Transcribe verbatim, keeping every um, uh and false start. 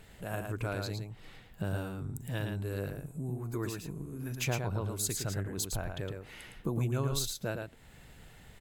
advertising. Um, and uh, there was, the chapel held six hundred, it was packed out. But we noticed that